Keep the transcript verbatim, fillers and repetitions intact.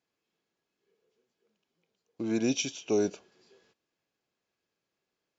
увеличить стоит